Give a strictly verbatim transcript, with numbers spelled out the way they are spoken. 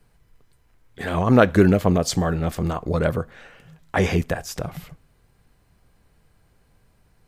you know, I'm not good enough, I'm not smart enough, I'm not whatever. I hate that stuff.